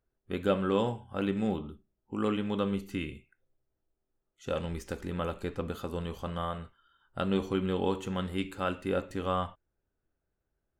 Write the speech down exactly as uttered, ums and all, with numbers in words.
וגם לא הלימוד הוא לא לימוד אמיתי. כשאנו מסתכלים על הקטע בחזון יוחנן, אנו יכולים לראות שמנהיג קהל תהיה עתירה